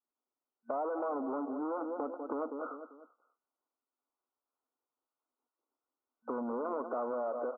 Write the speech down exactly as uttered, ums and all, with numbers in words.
Fala, mano, bom dia, quanto tempo? Tô mesmo, eu tava até